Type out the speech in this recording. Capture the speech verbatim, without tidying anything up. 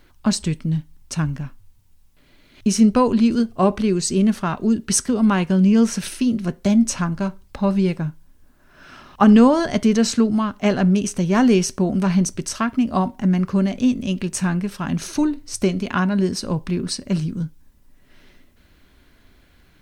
og støttende tanker. I sin bog Livet opleves indefra ud beskriver Michael Neill så fint, hvordan tanker påvirker. Og noget af det, der slog mig allermest, da jeg læste bogen, var hans betragtning om, at man kun er en enkelt tanke fra en fuldstændig anderledes oplevelse af livet.